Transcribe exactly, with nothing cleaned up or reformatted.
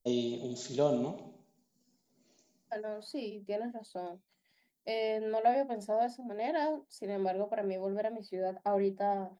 hay un filón, ¿no? Bueno, sí, tienes razón. Eh, no lo había pensado de esa manera, sin embargo, para mí volver a mi ciudad ahorita